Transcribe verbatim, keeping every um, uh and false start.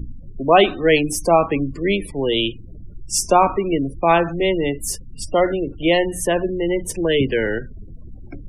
light rain stopping briefly, stopping in five minutes, starting again seven minutes later.